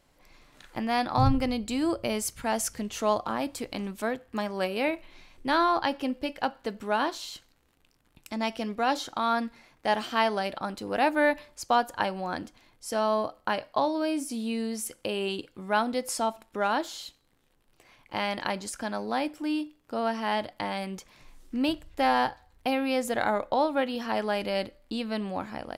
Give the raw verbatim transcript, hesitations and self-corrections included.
And then all I'm gonna do is press control I to invert my layer. Now I can pick up the brush and I can brush on that highlight onto whatever spots I want. So I always use a rounded soft brush, and I just kind of lightly go ahead and make the areas that are already highlighted even more highlighted.